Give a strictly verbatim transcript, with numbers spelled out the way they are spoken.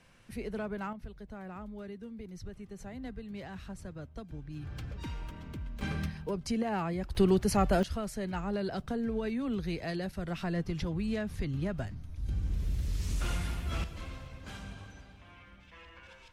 في إضراب عام في القطاع العام وارد بنسبة تسعين بالمئة حسب الطبوبي. وابتلاع يقتل تسعة أشخاص على الأقل ويلغي آلاف الرحلات الجوية في اليابان.